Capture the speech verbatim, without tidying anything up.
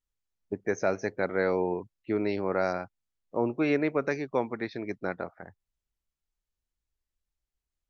इतने साल से कर रहे हो, क्यों नहीं हो रहा। और उनको ये नहीं पता कि कंपटीशन कितना टफ है।